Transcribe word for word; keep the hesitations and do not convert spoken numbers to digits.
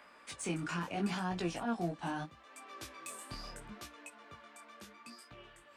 zehn Kilometer pro Stunde durch Europa.